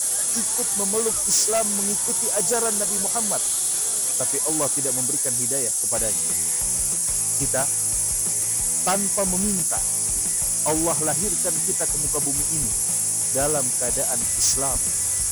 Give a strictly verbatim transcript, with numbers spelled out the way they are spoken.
ikut memeluk Islam, mengikuti ajaran Nabi Muhammad, tapi Allah tidak memberikan hidayah kepadanya. Kita tanpa meminta, Allah lahirkan kita ke muka bumi ini dalam keadaan Islam,